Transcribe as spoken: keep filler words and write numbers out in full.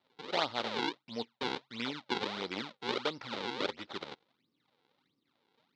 ഉപ്പാഹാരങ്ങൾ മുട്ട, മീൻ തുടങ്ങിയവയും നിർബന്ധമായും വർദ്ധിച്ചിരുന്നു.